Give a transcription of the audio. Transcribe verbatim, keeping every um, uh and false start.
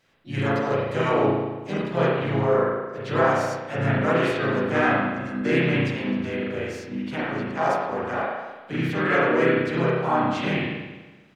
You don't click go, input your address, and then register with them, and they maintain the database, and you can't really passport that. But you figured out a way to do it on-chain.